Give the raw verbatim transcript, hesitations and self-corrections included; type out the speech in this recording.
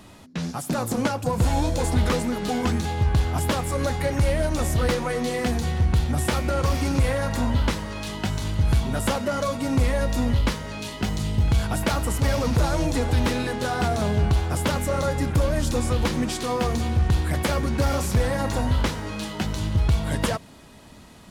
Остаться на плаву после грозных бурь, остаться на коне на своей войне. Назад дороги нету, назад дороги нету. Остаться смелым там, где ты не летал, остаться ради той, что зовут мечтой. Хотя бы до рассвета, хотя бы